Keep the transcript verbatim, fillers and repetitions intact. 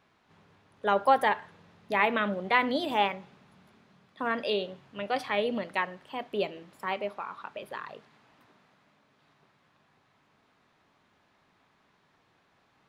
เราก็จะย้ายมาหมุนด้านนี้แทนเท่านั้นเองมันก็ใช้เหมือนกันแค่เปลี่ยนซ้ายไปขวาขวาไปซ้าย